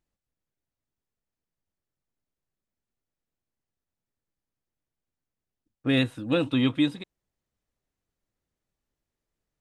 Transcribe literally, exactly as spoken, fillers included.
Pues bueno, tú yo pienso que